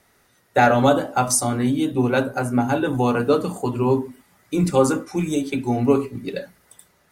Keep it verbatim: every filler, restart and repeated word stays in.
درآمد افسانه‌ای دولت از محل واردات خودرو این تازه پولیه که گمرک میگیره.